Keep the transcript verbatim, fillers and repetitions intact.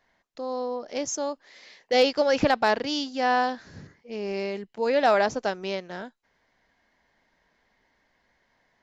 todo eso. De ahí, como dije, la parrilla, eh, el pollo a la brasa también, ¿ah?